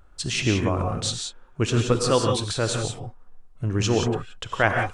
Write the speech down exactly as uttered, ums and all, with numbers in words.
to eschew violence, which is but seldom successful, and resort to craft.